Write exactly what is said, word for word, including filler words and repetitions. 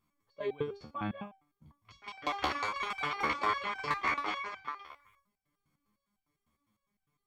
Stay with us to find out.